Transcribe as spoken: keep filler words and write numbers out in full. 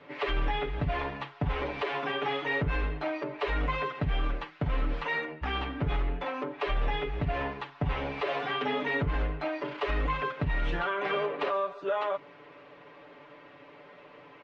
Jungle of love.